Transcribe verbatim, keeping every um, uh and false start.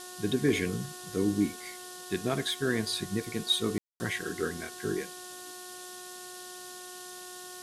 The division, though weak, did not experience significant Soviet pressure during that period.